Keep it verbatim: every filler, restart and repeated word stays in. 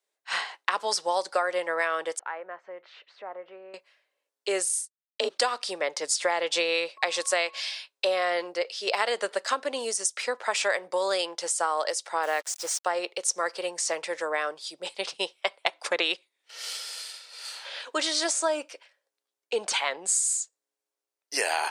Apple's walled garden around its iMessage strategy is a documented strategy, I should say, and he added that the company uses peer pressure and bullying to sell its products despite its marketing centered around humanity and equity. Which is just, like, intense. Yeah.